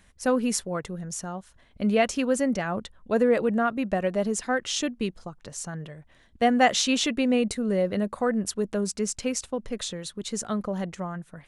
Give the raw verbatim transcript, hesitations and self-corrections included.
So he swore to himself, and yet he was in doubt whether it would not be better that his heart should be plucked asunder, than that she should be made to live in accordance with those distasteful pictures which his uncle had drawn for